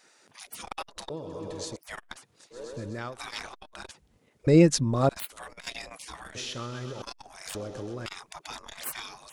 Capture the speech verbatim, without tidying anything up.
And now may its modest shine like a lamp upon my fellows.